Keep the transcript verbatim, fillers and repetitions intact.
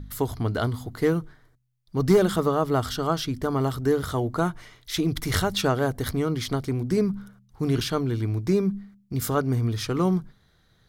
הפוך מדען חוקר, מודיע לחבריו להכשרה שאיתם הלך דרך ארוכה, שעם פתיחת שערי הטכניון לשנת לימודים, הוא נרשם ללימודים, נפרד מהם לשלום,